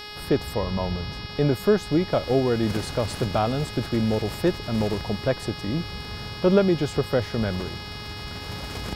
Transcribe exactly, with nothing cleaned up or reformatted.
Fit for a moment. In the first week I already discussed the balance between model fit and model complexity, but let me just refresh your memory.